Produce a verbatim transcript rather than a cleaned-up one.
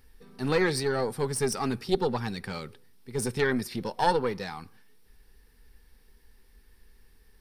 And layer zero focuses on the people behind the code, because Ethereum is people all the way down.